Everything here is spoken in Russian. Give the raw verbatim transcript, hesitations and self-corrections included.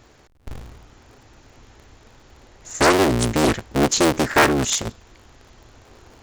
салют сбер очень ты хороший